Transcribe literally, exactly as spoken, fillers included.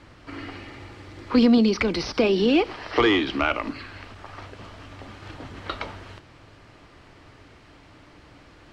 Well, you mean he's going to stay here? Please, madam.